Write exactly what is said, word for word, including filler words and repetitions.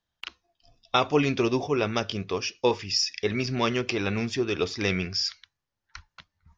Apple introdujo la Macintosh Office el mismo año que el anuncio de los Lemmings.